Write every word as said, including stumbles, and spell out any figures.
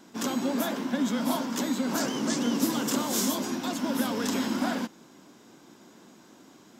张波黑，黑水红，黑水黑，没整出来找我，阿斯伯表为见。